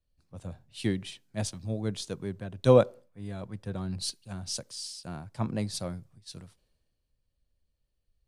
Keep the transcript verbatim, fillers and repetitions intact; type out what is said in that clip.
with a huge, massive mortgage that we were about to do it. We uh, we did own uh, six uh, companies, so we sort of